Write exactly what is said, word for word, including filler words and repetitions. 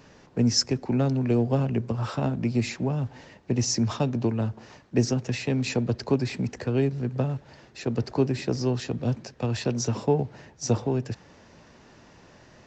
ונזכה כולנו לאורה, לברכה, לישועה ולשמחה גדולה. בעזרת השם, שבת קודש מתקרב ובא, שבת קודש הזו, שבת פרשת זכור, זכור את השם.